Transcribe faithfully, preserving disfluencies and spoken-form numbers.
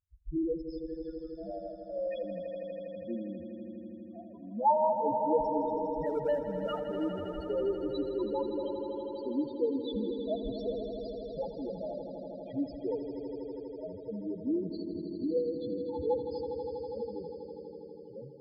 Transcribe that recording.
Yes, the law existence is paradigm and not believing in Torah, this is for one thing. So we study two episodes talking about Jewish story, and from the abuse, years, and courts,